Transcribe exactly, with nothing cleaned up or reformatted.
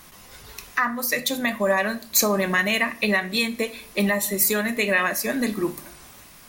Ambos hechos mejoraron sobremanera el ambiente en las sesiones de grabación del grupo.